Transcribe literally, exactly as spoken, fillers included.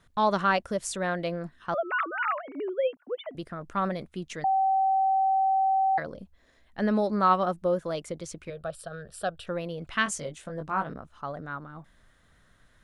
All the high cliffs surrounding Halloween had become a prominent feature entirely, and the molten lava of both lakes had disappeared by some subterranean passage from the bottom of Halemaumau.